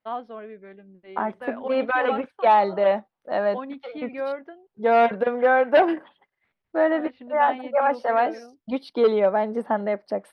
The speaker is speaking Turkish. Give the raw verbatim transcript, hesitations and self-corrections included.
Daha zor bir bölümdeyiz. Artık bir böyle güç geldi. Evet. on ikiyi gördün. Gördüm gördüm. Böyle bir şey artık yavaş yavaş güç geliyor. Bence sen de yapacaksın.